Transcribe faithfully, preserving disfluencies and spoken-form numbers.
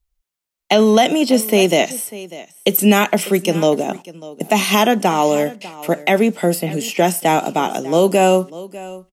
And let me just say this, it's not a freaking logo. If I had a dollar for every person who's stressed out about a logo,